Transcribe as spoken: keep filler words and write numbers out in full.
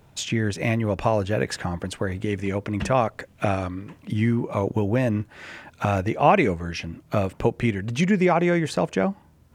last year's annual apologetics conference where he gave the opening talk, um, you uh, will win uh, the audio version of Pope Peter. Did you do the audio yourself, Joe?